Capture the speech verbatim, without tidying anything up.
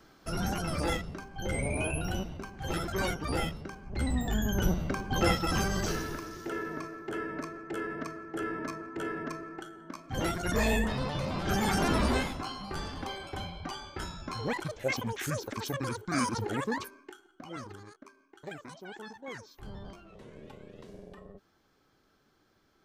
What could possibly chase after something as big as an elephant? Wait a minute. Elephants are afraid of mice.